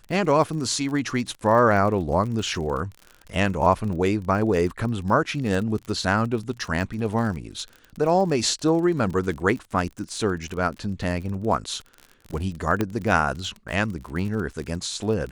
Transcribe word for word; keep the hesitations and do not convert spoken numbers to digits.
and often the sea retreats far out along the shore, and often wave by wave comes marching in with the sound of the tramping of armies, that all may still remember the great fight that surged about Tintaggon once, when he guarded the gods and the green earth against Slid.